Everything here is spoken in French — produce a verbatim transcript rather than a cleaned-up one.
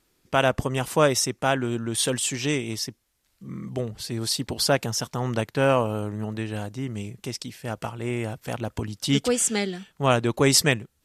pas la première fois et c'est pas le, le seul sujet. Et c'est bon, c'est aussi pour ça qu'un certain nombre d'acteurs euh, lui ont déjà dit mais qu'est-ce qu'il fait à parler, à faire de la politique ? De quoi il se mêle ? Voilà, de quoi il se mêle.